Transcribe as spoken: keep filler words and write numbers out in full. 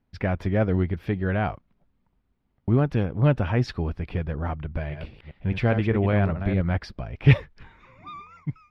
got together, we could figure it out. We went to we went to high school with a kid that robbed a bank, and he tried to get away on a B M X bike.